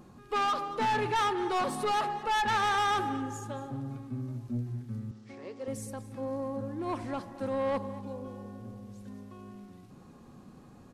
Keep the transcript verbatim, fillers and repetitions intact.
postergando su esperanza, regresa por los rastrojos